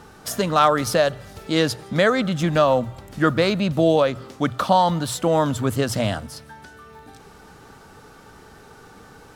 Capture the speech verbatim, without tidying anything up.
Next thing Lowry said is, Mary, did you know your baby boy would calm the storms with his hands?